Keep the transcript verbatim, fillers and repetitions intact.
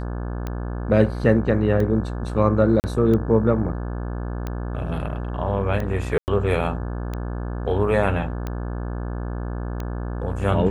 Belki kendi kendine yaygın çıkmış falan derlerse öyle bir problem var. Ee, ama bence şey olur ya. Olur yani. Olacağını